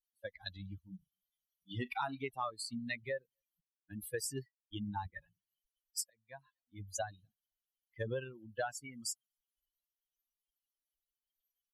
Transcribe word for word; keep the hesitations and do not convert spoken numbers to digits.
ፈቃድ ይሁን። ይህ ቃል ጌታው ሲነገር መንፈስህ ይናገረን፣ ጸጋ ይብዛልን። ክብር ውዳሴ